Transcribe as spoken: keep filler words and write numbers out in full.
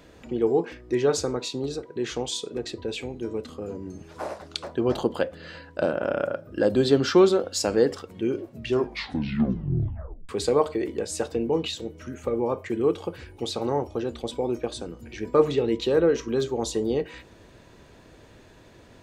mille euros. Déjà, ça maximise les chances d'acceptation de votre, euh, de votre prêt. Euh, la deuxième chose, ça va être de bien choisir. Il faut savoir qu'il y a certaines banques qui sont plus favorables que d'autres concernant un projet de transport de personnes. Je ne vais pas vous dire lesquelles, je vous laisse vous renseigner.